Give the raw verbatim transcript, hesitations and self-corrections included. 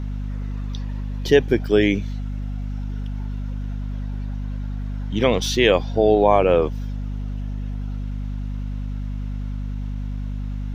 typically you don't see a whole lot of